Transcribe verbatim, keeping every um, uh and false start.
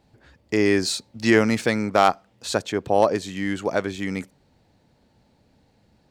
is the only thing that sets you apart is use whatever's unique